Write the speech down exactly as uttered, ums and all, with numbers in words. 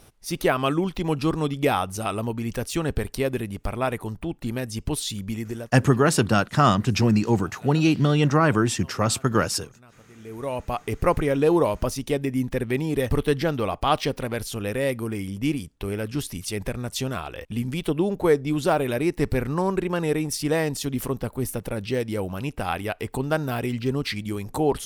Si chiama L'ultimo giorno di Gaza, la mobilitazione per chiedere di parlare con tutti i mezzi possibili della At progressive dot com to join the over twenty-eight million drivers who trust Progressive. L'Europa e proprio all'Europa si chiede di intervenire proteggendo la pace attraverso le regole, il diritto e la giustizia internazionale. L'invito dunque è di usare la rete per non rimanere in silenzio di fronte a questa tragedia umanitaria e condannare il genocidio in corso.